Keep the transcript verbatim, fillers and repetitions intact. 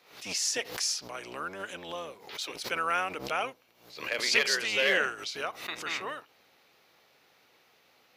fifty-six by Lerner and Lowe. So it's been around about some heavy sixty hitters there. years. Yeah, for sure.